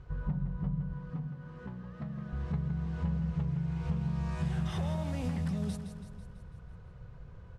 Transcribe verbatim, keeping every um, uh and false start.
Hold me close.